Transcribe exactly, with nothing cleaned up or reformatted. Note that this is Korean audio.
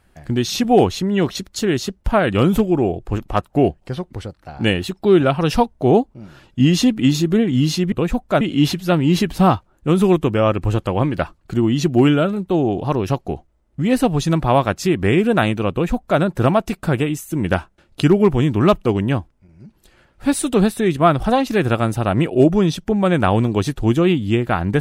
근데 십오, 십육, 십칠, 십팔 연속으로 보, 받고 계속 보셨다. 네, 십구 일 날 하루 쉬었고 음. 이십, 이십일, 이십이 또 효과 이십삼, 이십사 연속으로 또 매화를 보셨다고 합니다. 그리고 이십오 일 날은 또 하루 쉬었고 위에서 보시는 바와 같이 매일은 아니더라도 효과는 드라마틱하게 있습니다. 기록을 보니 놀랍더군요. 횟수도 횟수이지만 화장실에 들어간 사람이 오 분, 십 분 만에 나오는 것이 도저히 이해가 안